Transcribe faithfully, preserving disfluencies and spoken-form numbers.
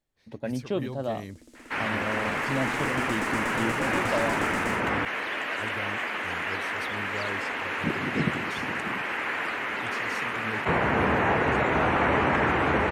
とか、日曜日ただ、あの、避難所で見ていくっていうこととかは、